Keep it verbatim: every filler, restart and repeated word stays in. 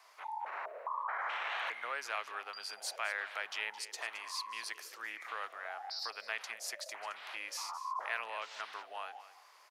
The noise algorithm is inspired by James Tenney's Music three program for the nineteen sixty-one piece Analog Number One.